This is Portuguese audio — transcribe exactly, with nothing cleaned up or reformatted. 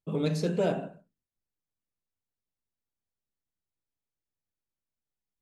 Como é que você tá?